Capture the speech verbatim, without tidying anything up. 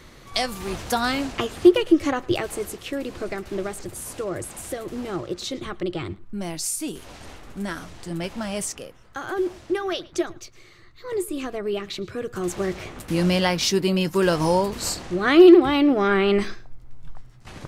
Every time? I think I can cut off the outside security program from the rest of the stores, so no, it shouldn't happen again. Merci. Now, to make my escape. Uh, um, no wait, don't. I want to see how their reaction protocols work. You mean like shooting me full of holes? Wine, wine, wine.